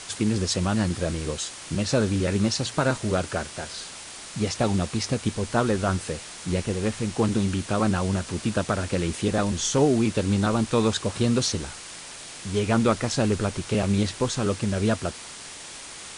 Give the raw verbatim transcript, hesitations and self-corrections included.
Fines de semana entre amigos, mesa de billar y mesas para jugar cartas. Y hasta una pista tipo table dance, ya que de vez en cuando invitaban a una putita para que le hiciera un show y terminaban todos cogiéndosela. Llegando a casa le platiqué a mi esposa lo que me había platicado.